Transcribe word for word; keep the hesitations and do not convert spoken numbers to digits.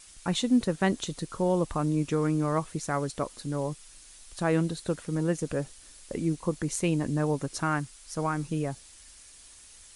I shouldn't have ventured to call upon you during your office hours, Doctor North, but I understood from Elizabeth that you could be seen at no other time, so I'm here."